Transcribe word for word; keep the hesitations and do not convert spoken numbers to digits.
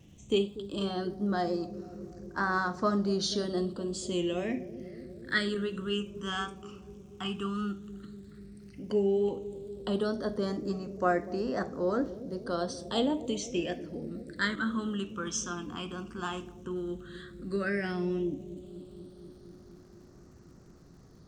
stick and my uh, foundation and concealer. I regret that I don't go I don't attend any party at all because I love to stay at home. I'm a homely person. I don't like to go around